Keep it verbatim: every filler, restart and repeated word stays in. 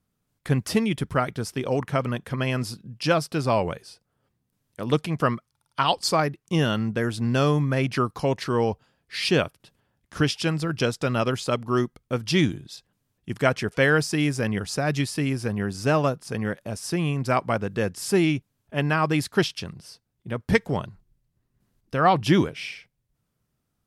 Continue to practice the Old Covenant commands just as always. Looking from outside in, there's no major cultural shift. Christians are just another subgroup of Jews. You've got your Pharisees and your Sadducees and your Zealots and your Essenes out by the Dead Sea, and now these Christians. You know, pick one. They're all Jewish.